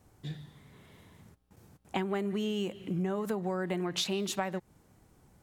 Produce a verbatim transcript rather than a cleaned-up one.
And when we know the word and we're changed by the